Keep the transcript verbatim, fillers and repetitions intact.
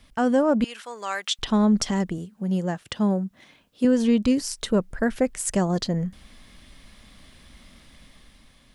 Although a beautiful large Tom Tabby when he left home, he was reduced to a perfect skeleton.